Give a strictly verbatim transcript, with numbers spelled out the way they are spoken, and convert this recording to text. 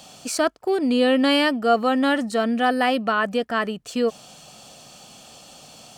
परिषदको निर्णय गभर्नर जनरललाई बाध्यकारी थियो।